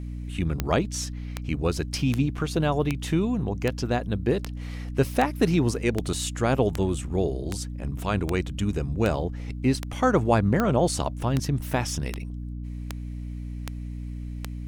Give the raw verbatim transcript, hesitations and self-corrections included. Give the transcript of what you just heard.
human rights. He was a T V personality too, and we'll get to that in a bit. The fact that he was able to straddle those roles and find a way to do them well is part of why Marin Alsop finds him fascinating.